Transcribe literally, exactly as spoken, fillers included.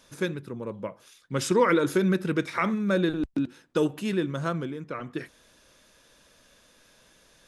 ألفين متر مربع. مشروع ال ألفين متر بتحمل توكيل المهام اللي انت عم تحكي